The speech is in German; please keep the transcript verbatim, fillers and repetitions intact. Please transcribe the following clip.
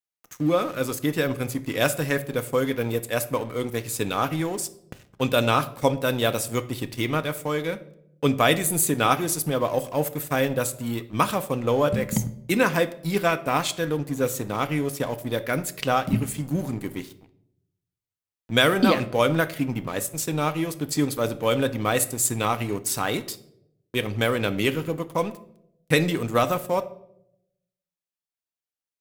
Tour. Also es geht ja im Prinzip die erste Hälfte der Folge dann jetzt erstmal um irgendwelche Szenarios und danach kommt dann ja das wirkliche Thema der Folge. Und bei diesen Szenarios ist mir aber auch aufgefallen, dass die Macher von Lower Decks innerhalb ihrer Darstellung dieser Szenarios ja auch wieder ganz klar ihre Figuren gewichten. Mariner ja. und Bäumler kriegen die meisten Szenarios, beziehungsweise Bäumler die meiste Szenariozeit, während Mariner mehrere bekommt. Tandy und Rutherford